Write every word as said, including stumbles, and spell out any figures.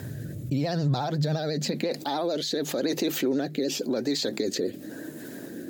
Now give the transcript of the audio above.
Ian બાર જણાવે છે કે આ વર્ષે ફરીથી ફ્લૂના કેસ વધી શકે છે.